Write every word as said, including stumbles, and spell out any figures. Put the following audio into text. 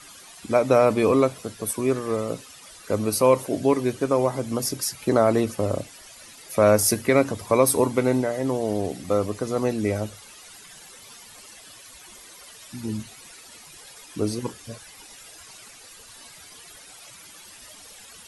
لا ده بيقول لك في التصوير آه، كان بيصور فوق برج كده وواحد ماسك سكينة عليه ف... فالسكينة كانت خلاص قرب ان عينه ب... بكذا ملي يعني. مم. بالظبط.